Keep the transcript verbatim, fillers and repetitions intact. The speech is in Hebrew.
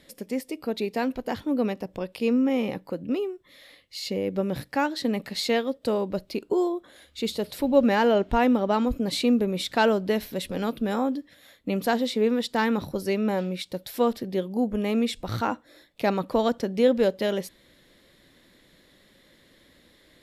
סטטיסטיקות שאיתן פתחנו גם את הפרקים הקודמים, שבמחקר שנקשר אותו בתיאור, שהשתתפו בו מעל אלפיים וארבע מאות נשים במשקל עודף ושמנות מאוד, נמצא ש-שבעים ושתיים אחוז מהמשתתפות דירגו בני משפחה כהמקור התדיר ביותר לס...